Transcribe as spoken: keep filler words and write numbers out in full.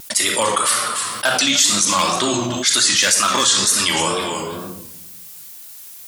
Матери орков отлично знал ту, что сейчас набросилась на него.